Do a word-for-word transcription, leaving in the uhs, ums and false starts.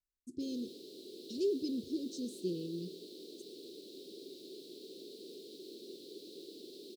been I've been purchasing